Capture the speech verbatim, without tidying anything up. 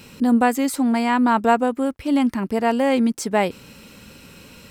नोम्बाजै संनाया माब्लाबाबो फेलें थांफेरालै मिथिबाय.